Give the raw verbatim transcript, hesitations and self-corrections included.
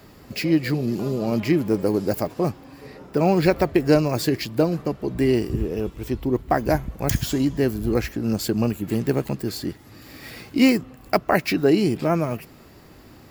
Tinha de um, uma dívida da, da FAPAM, então já está pegando uma certidão para poder é, a prefeitura pagar. Eu acho que isso aí deve, eu acho que na semana que vem deve acontecer. E a partir daí, lá na